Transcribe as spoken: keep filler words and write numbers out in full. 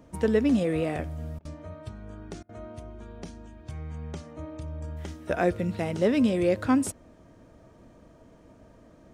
The living area. The open plan living area consists